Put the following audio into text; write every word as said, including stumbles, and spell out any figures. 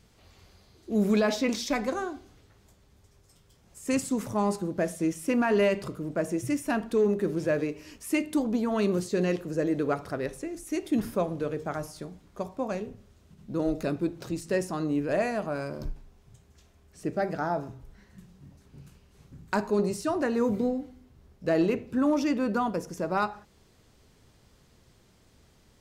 Ou vous lâchez le chagrin. Ces souffrances que vous passez, ces mal-être que vous passez, ces symptômes que vous avez, ces tourbillons émotionnels que vous allez devoir traverser, c'est une forme de réparation corporelle. Donc un peu de tristesse en hiver, euh, c'est pas grave. À condition d'aller au bout, d'aller plonger dedans, parce que ça va